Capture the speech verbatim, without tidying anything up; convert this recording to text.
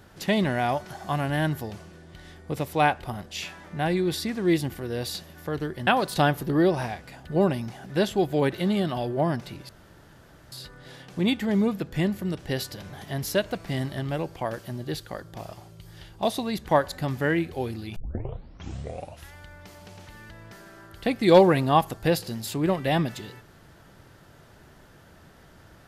Container out on an anvil with a flat punch. Now you will see the reason for this further in. Now it's time for the real hack. Warning, this will void any and all warranties. We need to remove the pin from the piston and set the pin and metal part in the discard pile. Also, these parts come very oily. Take the O-ring off the piston so we don't damage it.